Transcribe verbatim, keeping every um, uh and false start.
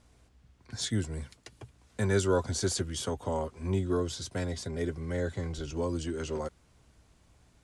excuse me, in Israel consists of you so-called Negroes, Hispanics, and Native Americans, as well as you Israelites.